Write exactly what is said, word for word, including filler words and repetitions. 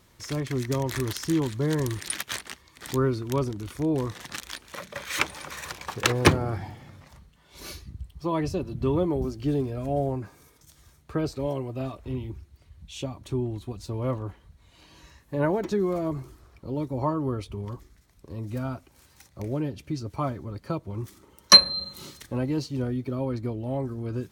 It's actually gone to a sealed bearing, whereas it wasn't before. And uh, so like I said, the dilemma was getting it on, pressed on without any shop tools whatsoever. And I went to um, a local hardware store and got a one inch piece of pipe with a coupling. And I guess, you know, you could always go longer with it